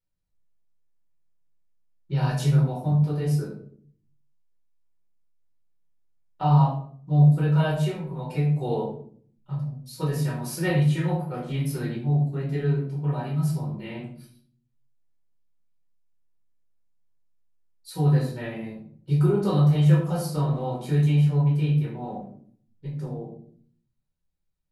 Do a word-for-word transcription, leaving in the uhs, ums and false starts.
いやー、自分も本当です。ああ、もうこれから中国も結構、あの、そうですね。もうすでに中国が技術、日本を超えてるところありますもんね。そうですね。リクルートの転職活動の求人票を見ていても、えっと、